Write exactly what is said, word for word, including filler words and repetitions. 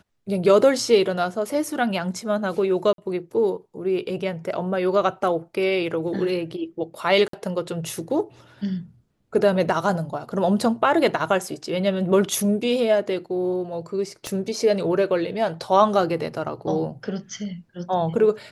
그냥 여덟 시에 일어나서 세수랑 양치만 하고 요가복 입고 우리 애기한테 엄마 요가 갔다 올게 이러고 우리 애기 뭐 과일 같은 거 좀 주고 응. 그다음에 나가는 거야. 그럼 엄청 빠르게 나갈 수 있지. 왜냐면 뭘 준비해야 되고 뭐 그 준비 시간이 오래 걸리면 더 안 가게 어, 되더라고. 그렇지, 어, 그렇지. 그리고